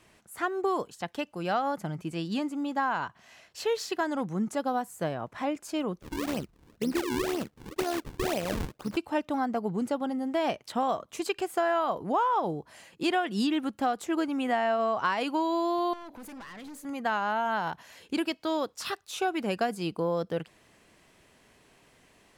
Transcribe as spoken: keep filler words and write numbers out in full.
삼 부 시작했고요. 저는 디제이 이은지입니다. 실시간으로 문자가 왔어요. 팔칠오님. 은지님, 때 부틱 활동한다고 문자 보냈는데 저 취직했어요. 와우! 일월 이일부터 출근입니다요. 아이고 고생 많으셨습니다. 이렇게 또 착 취업이 돼가지고 또 이렇게